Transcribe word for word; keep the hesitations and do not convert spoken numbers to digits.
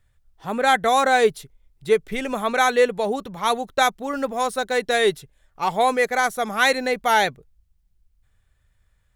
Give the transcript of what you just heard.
हमरा डर अछि जे फिल्म हमरा लेल बहुत भावुकतापूर्ण भऽ सकैत अछि आ हम एकरा सम्हारि नहि पायब।